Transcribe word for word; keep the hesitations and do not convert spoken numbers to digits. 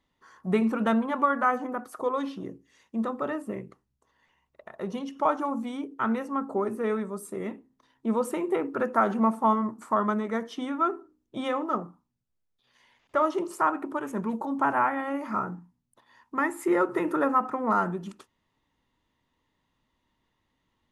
dentro da minha abordagem da psicologia. Então, por exemplo, a gente pode ouvir a mesma coisa, eu e você, e você interpretar de uma forma, forma negativa e eu não. Então, a gente sabe que, por exemplo, o comparar é errado. Mas se eu tento levar para um lado de